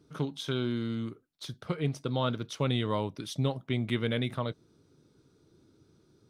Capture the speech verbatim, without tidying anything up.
difficult to to put into the mind of a twenty year old that's not been given any kind of